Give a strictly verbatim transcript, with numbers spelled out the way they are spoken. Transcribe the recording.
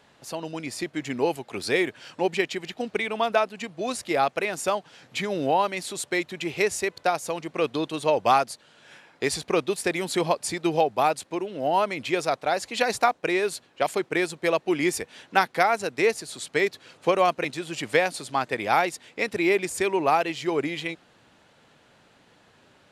No município de Novo Cruzeiro, no objetivo de cumprir um mandado de busca e apreensão de um homem suspeito de receptação de produtos roubados. Esses produtos teriam sido roubados por um homem dias atrás que já está preso, já foi preso pela polícia. Na casa desse suspeito foram apreendidos diversos materiais, entre eles celulares de origem